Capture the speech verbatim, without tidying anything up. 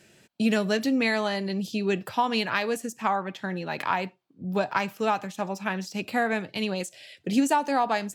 you know, lived in Maryland, and he would call me and I was his power of attorney. Like I, what I flew out there several times to take care of him anyways, but he was out there all by himself.